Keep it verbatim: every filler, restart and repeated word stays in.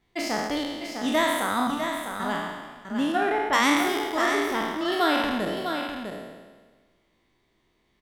ഇതാ സാമ്പാറ. നിങ്ങളുടെ പാൻറ് ഷർട്ടിയുമായിട്ടുണ്ട്.